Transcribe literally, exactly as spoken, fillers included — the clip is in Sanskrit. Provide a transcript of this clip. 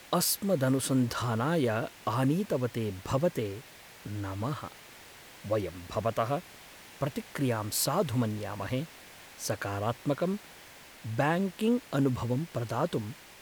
अस्मदनुसन्धानाय आनीतवते भवते नमः। वयं भवतः प्रतिक्रियां साधु मन्यामहे, सकारात्मकं ब्याङ्किङ्ग् अनुभवं प्रदातुं